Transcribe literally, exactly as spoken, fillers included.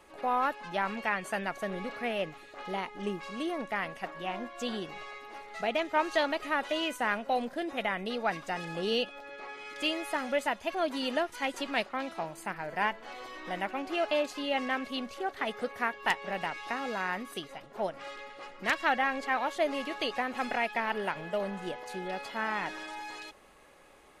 ควอดย้ำการสนับสนุนยูเครนและหลีกเลี่ยงการขัดแย้งจีนไบเดนพร้อมเจอแมคคาร์ธีสางปมขึ้นเพดานหนี้วันจันทร์นี้จีนสั่งบริษัทเทคโนโลยีเลิกใช้ชิปไมครอนของสหรัฐและนักท่องเที่ยวเอเชียนำทีมเที่ยวไทยคึกคักแตะระดับเก้าล้านสี่แสนคนนักข่าวดังชาวออสเตรเลียยุติการทำรายการหลังโดนเหยียดเชื้อชาติ